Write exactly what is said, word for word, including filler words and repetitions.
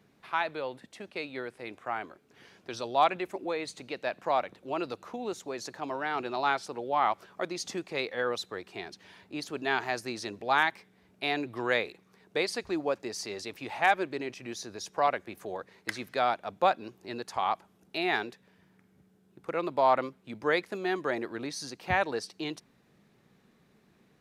high build two K urethane primer. There's a lot of different ways to get that product. One of the coolest ways to come around in the last little while are these two K Aerospray cans. Eastwood now has these in black and gray. Basically what this is, if you haven't been introduced to this product before, is you've got a button in the top and you put it on the bottom, you break the membrane, it releases a catalyst into